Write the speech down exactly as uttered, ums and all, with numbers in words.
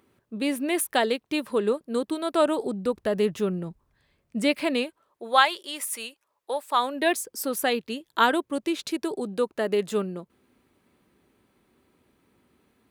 Business collective হল নতুনতর উদ্যোক্তাদের জন্য, যেখানে ওয়াইইসি ও ফাউন্ডার্স সোসাইটি আরও প্রতিষ্ঠিত উদ্যোক্তাদের জন্য।